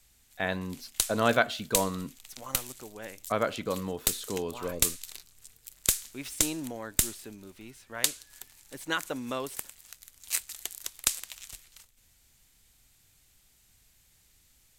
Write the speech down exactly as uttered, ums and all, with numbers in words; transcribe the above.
and and I've actually gone. I want to look away. I've actually gone more for scores Why? rather. We've seen more gruesome movies, right? It's not the most.